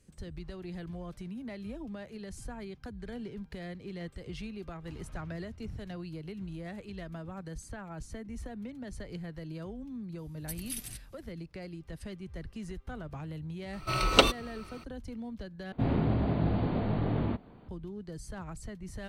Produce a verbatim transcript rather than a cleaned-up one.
بدورها المواطنين اليوم إلى السعي قدر الإمكان إلى تأجيل بعض الاستعمالات الثانوية للمياه إلى ما بعد الساعة السادسة من مساء هذا اليوم يوم العيد، وذلك لتفادي تركيز الطلب على المياه خلال الفترة الممتدة حدود الساعة السادسة